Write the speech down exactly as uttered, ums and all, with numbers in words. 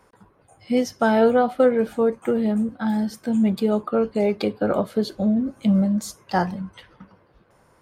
His biographer referred to him as the mediocre caretaker of his own immense talent.